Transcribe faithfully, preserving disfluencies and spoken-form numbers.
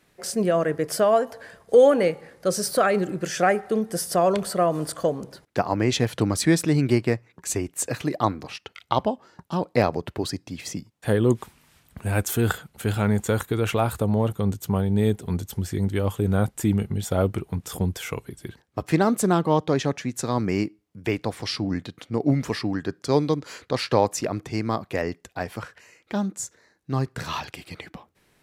nächsten Jahre bezahlt, ohne dass es zu einer Überschreitung des Zahlungsrahmens kommt. Der Armeechef Thomas Hüsli hingegen sieht es ein bisschen anders. Aber auch er wird positiv sein. Hey, look, ja, jetzt vielleicht, vielleicht habe ich jetzt echt einen schlechten Morgen und jetzt meine ich nicht und jetzt muss ich irgendwie auch ein bisschen nett sein mit mir selber und es kommt schon wieder. Was die Finanzen angeht, da ist auch die Schweizer Armee weder verschuldet noch unverschuldet, sondern da steht sie am Thema Geld einfach ganz neutral gegenüber.